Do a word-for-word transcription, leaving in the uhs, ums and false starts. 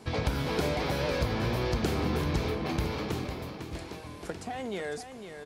For ten years,